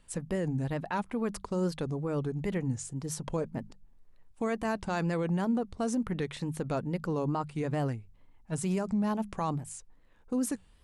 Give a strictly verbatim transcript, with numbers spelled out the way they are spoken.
have been that have afterwards closed on the world in bitterness and disappointment. For at that time there were none but pleasant predictions about Niccolo Machiavelli as a young man of promise, who was a